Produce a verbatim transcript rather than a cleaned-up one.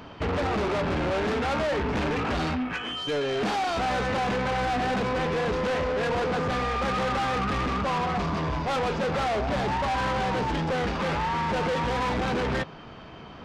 City. Last time we met, I had a stranger's hit. It was the same record like before. I watched the girl catch fire and the street turned quick. The big gang on the green.